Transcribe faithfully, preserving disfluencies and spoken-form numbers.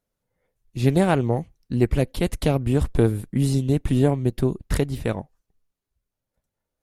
Généralement, les plaquettes carbure peuvent usiner plusieurs métaux très différents.